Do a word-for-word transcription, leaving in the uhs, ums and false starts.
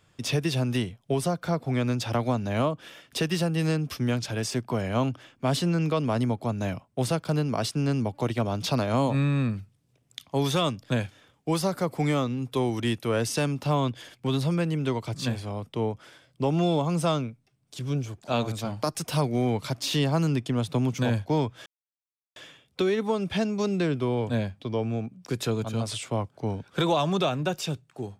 제디 잔디, 오사카 공연은 잘하고 왔나요? 제디 잔디는 분명 잘했을 거예요. 맛있는 건 많이 먹고 왔나요? 오사카는 맛있는 먹거리가 많잖아요. 음. 어, 우선 네. 오사카 공연 또 우리 또 에스엠타운 모든 선배님들과 같이 네. 해서 또 너무 항상 기분 좋고 아, 항상 따뜻하고 같이 하는 느낌이라서 너무 좋았고 네. 또 일본 팬분들도 네. 또 너무 그쵸, 그쵸. 만나서 좋았고 그리고 아무도 안 다쳤고